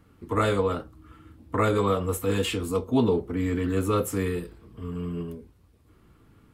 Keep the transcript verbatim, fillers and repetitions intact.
правила, правила настоящих законов при реализации